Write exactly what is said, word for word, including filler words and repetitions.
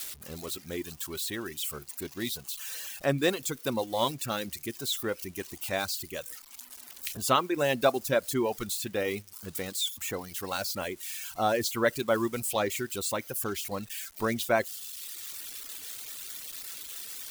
and wasn't made into a series for good reasons. And then it took them a long time to get the script and get the cast together. Zombieland Double Tap two opens today. Advanced showings were last night. Uh, it's directed by Ruben Fleischer, just like the first one. Brings back